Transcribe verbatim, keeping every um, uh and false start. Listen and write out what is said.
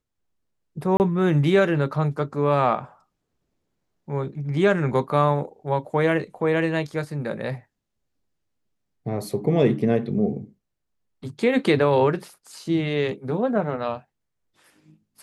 当分、リアルな感覚は、もうリアルの五感は超えられ、超えられない気がするんだよね。あ、そこまでいけないと思う。いけるけど、俺たち、どうだろうな。